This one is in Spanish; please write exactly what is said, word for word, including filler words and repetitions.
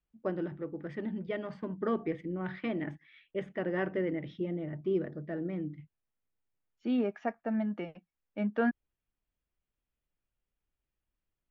cuando las preocupaciones ya no son propias, sino ajenas, es cargarte de energía negativa totalmente. Sí, exactamente. Entonces,